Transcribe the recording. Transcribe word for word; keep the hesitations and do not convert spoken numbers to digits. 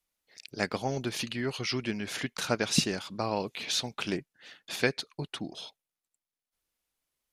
La grande figure joue d'une flûte traversière baroque sans clef, faite au tour.